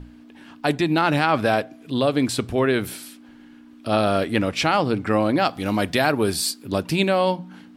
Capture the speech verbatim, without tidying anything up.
I did not have that loving, supportive, uh, you know, childhood growing up. You know, my dad was Latino.